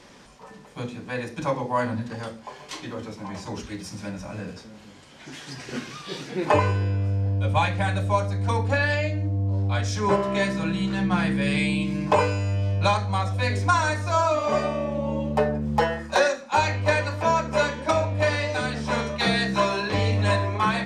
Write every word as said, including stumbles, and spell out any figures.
Ich werde jetzt bitter bereuen und hinterher geht euch das nämlich so, spätestens wenn es alle ist. If I can't afford the cocaine, I shoot gasoline in my vein. Lord must fix my soul. If I can't afford the cocaine, I shoot gasoline in my